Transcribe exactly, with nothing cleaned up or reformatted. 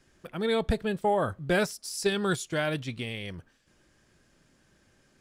I'm gonna go Pikmin four. Best sim or strategy game.